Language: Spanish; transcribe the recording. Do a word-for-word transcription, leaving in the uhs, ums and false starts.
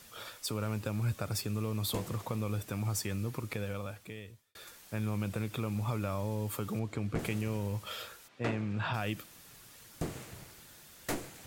seguramente vamos a estar haciéndolo nosotros cuando lo estemos haciendo, porque de verdad es que en el momento en el que lo hemos hablado fue como que un pequeño eh, hype